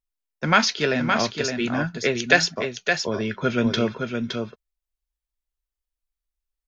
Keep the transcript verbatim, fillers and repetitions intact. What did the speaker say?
The masculine, masculine of Despina is despot, is despot, or the equivalent or the of equivalent of